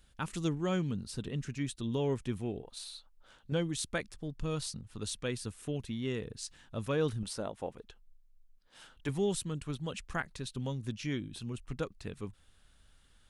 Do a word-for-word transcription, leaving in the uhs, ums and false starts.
After the Romans had introduced the law of divorce, no respectable person for the space of forty years availed himself of it. Divorcement was much practised among the Jews and was productive of